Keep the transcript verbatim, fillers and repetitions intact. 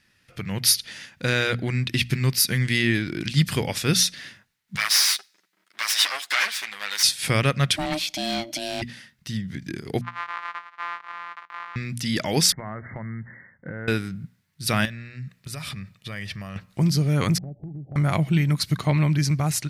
benutzt äh, und ich benutze irgendwie LibreOffice, was, was ich auch geil finde, weil es fördert natürlich die, die, die, die, die Auswahl von äh, seinen Sachen, sage ich mal. Unsere, unsere haben ja auch Linux bekommen, um diesen Bastel